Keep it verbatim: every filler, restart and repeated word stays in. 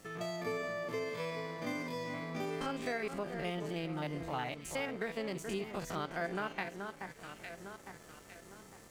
Contrary to what the band's name might imply, Sam Griffin and Steve Poisson are not act not act not act not act